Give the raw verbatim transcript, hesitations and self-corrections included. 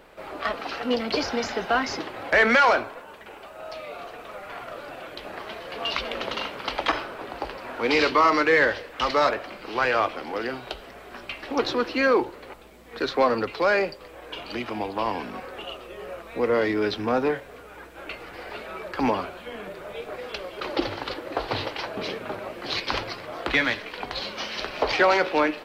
I, I mean, I just missed the bus. Hey, Mellon! We need a bombardier. How about it? Lay off him, will you? What's with you? Just want him to play? Leave him alone. What are you, his mother? Come on. Gimme. Showing a point.